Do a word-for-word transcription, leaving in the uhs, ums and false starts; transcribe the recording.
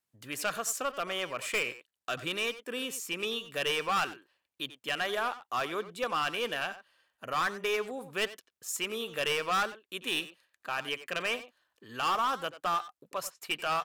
द्विसहस्रतमे वर्षे अभिनेत्री सिमी गरेवाल् इत्यनया आयोज्यमानेन राण्डेवु वित् सिमी गरेवाल् इति कार्यक्रमे लारा दत्ता उपस्थिता